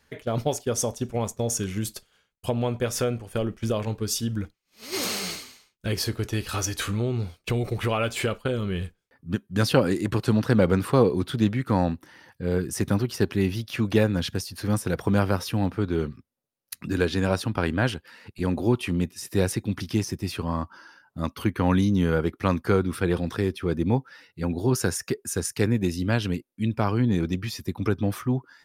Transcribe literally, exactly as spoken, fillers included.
Clairement, ce qui est ressorti pour l'instant, c'est juste prendre moins de personnes pour faire le plus d'argent possible. Avec ce côté écraser tout le monde. Puis on conclura là-dessus après, hein, mais... Bien sûr, et pour te montrer ma bonne foi, au tout début, quand euh, c'est un truc qui s'appelait VQGAN, je sais pas si tu te souviens, c'est la première version un peu de, de la génération par image. Et en gros, tu mets, c'était assez compliqué, c'était sur un, un truc en ligne avec plein de codes où il fallait rentrer, tu vois, des mots. Et en gros, ça, sca- ça scannait des images, mais une par une, et au début, c'était complètement flou.